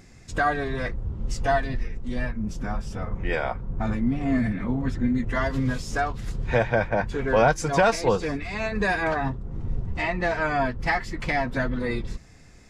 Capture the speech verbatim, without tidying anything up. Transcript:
started it, started it yet and stuff. So yeah, I was like, man, Uber's gonna be driving themselves to their well, that's the Teslas and uh, and uh, taxi cabs, I believe.